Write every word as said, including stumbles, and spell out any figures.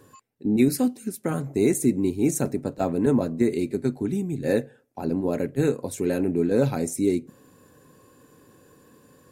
New south Wales ප්‍රාන්තයේ සිඩ්නිහි සතිපතා වන මධ්‍ය ඒකක කුලී මිල පළමු වරට ඔස්ට්‍රේලියානු ඩොලර් හයසිය